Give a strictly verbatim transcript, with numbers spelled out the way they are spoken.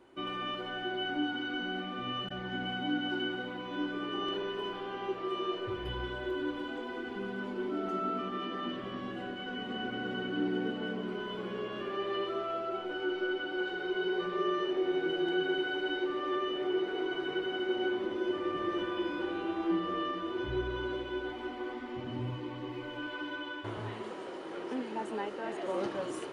Last night was gorgeous.